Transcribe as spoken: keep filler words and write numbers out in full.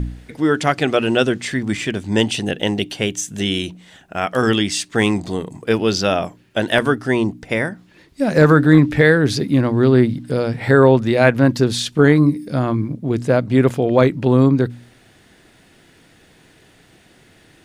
We were talking about another tree we should have mentioned that indicates the uh, early spring bloom. It was uh, an evergreen pear? Yeah, evergreen pears, you know, really uh, herald the advent of spring um, with that beautiful white bloom. They're